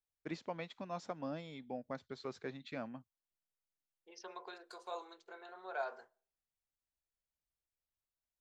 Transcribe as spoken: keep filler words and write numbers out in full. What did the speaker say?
principalmente com nossa mãe e, bom, com as pessoas que a gente ama. Isso é uma coisa que eu falo muito pra minha namorada.